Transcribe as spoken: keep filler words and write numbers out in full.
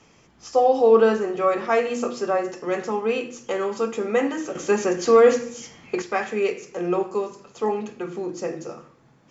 Stallholders enjoyed highly subsidized rental rates and also tremendous success as tourists, expatriates and locals thronged the food centre.